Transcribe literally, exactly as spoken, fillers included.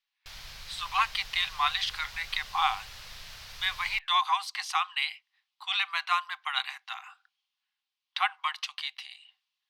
सुबह की तेल मालिश करने के बाद मैं वही डॉग हाउस के सामने खुले मैदान में पड़ा रहता। ठंड बढ़ चुकी थी।